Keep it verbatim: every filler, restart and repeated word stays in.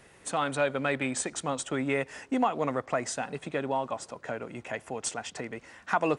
times over maybe six months to a year, you might want to replace that. And if you go to argos dot co dot uk forward slash TV, have a look.